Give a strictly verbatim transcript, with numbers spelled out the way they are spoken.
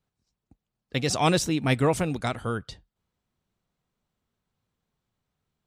I guess, honestly, my girlfriend got hurt.